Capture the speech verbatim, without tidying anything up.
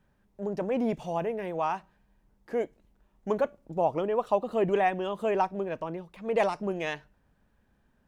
มึงจะไม่ดีพอได้ไงวะคือมึงก็บอกแล้วเนี่ยว่าเขาก็เคยดูแลมึงเขาเคยรักมึงแต่ตอนนี้เขาแค่ไม่ได้รักมึงไง